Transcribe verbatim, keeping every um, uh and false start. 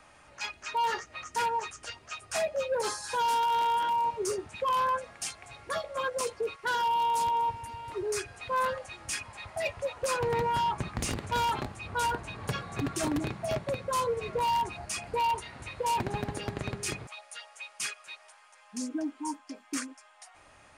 You don't have to